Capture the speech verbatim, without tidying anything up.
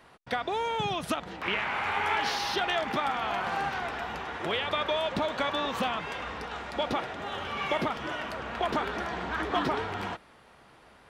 Kabusa yashalempa uyababo pau kabusa bopa bopa bopa bopa